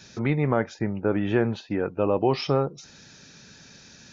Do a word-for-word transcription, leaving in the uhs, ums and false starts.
El termini màxim de vigència de la bossa